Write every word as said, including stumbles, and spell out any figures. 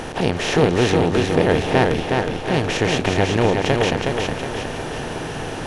I am sure Lizzie will be very happy. I am sure she can have no objection.